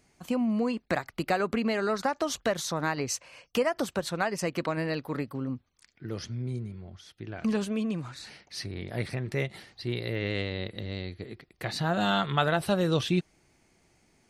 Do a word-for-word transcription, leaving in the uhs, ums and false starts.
Muy práctica. Lo primero, los datos personales. ¿Qué datos personales hay que poner en el currículum? Los mínimos, Pilar. Los mínimos. Sí, hay gente, sí, eh, eh, casada, madraza de dos hijos.